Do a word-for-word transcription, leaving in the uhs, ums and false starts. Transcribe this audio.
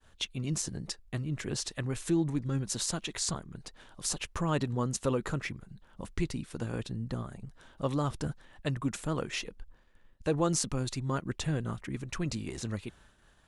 in incident and interest, and were filled with moments of such excitement, of such pride in one's fellow countrymen, of pity for the hurt and dying, of laughter and good fellowship, that one supposed he might return after even twenty years and recognize.